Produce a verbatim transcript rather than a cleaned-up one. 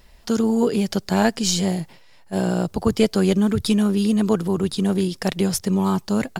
Je to tak, že pokud je to jednodutinový nebo dvoudutinový kardiostimulátor a